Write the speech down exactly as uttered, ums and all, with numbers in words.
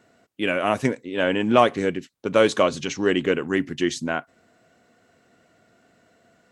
you know, and I think, you know, and in likelihood, if, but those guys are just really good at reproducing that.